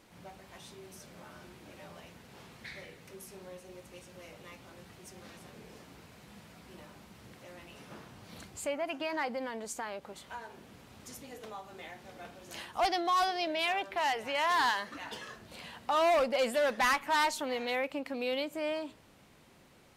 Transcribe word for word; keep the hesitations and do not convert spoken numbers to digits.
repercussions from, you know, like, like consumerism. It's basically an icon of consumerism. You know, if there are any. Say that again. I didn't understand your question. Um, just because the Mall of America represents. Oh, the Mall of the Americas. Yeah. yeah. Oh, is there a backlash from the American community?